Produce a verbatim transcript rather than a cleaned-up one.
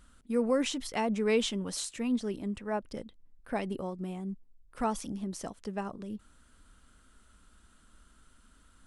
"Your worship's adoration was strangely interrupted," cried the old man, crossing himself devoutly.